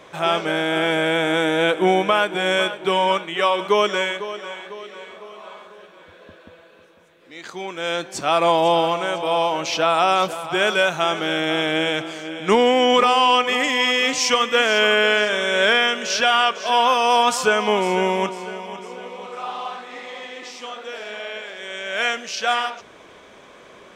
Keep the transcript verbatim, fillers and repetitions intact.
همه اومده دنیا گله میخونه ترانه با شف دل همه نورانی شده امشب آسمون نورانی شده امشب